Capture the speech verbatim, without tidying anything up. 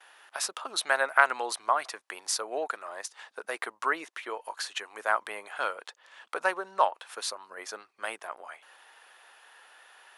I suppose men and animals might have been so organized that they could breathe pure oxygen without being hurt, but they were not, for some reason, made that way.